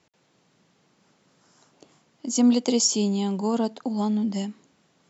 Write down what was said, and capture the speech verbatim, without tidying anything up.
землетрясение город улан удэ